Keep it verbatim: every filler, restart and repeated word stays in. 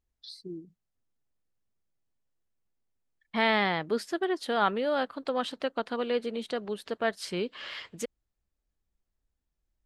হুম। হ্যাঁ, বুঝতে পেরেছো? আমিও এখন তোমার সাথে কথা বলে এই জিনিসটা বুঝতে পারছি